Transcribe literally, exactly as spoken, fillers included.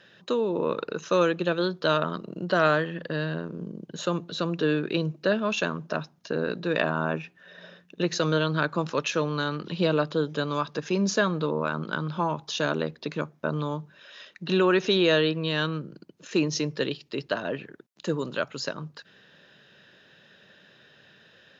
Då för gravida där eh, som, som du inte har känt att eh, du är liksom i den här komfortzonen hela tiden och att det finns ändå en, en hatkärlek till kroppen och glorifieringen finns inte riktigt där till hundra procent.